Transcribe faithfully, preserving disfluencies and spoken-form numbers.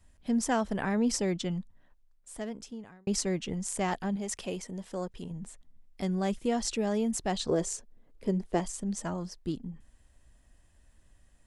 Himself an army surgeon, seventeen army surgeons sat on his case in the Philippines, and like the Australian specialists, confessed themselves beaten.